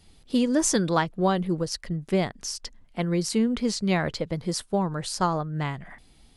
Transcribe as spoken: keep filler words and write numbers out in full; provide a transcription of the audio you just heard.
He listened like one who was convinced, and resumed his narrative in his former solemn manner.